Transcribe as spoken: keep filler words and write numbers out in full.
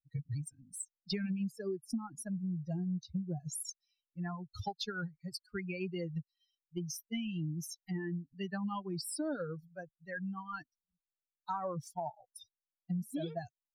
good reasons. Do you know what I mean? So it's not something done to us. You know, culture has created these things, and they don't always serve, but they're not our fault. And so mm-hmm. that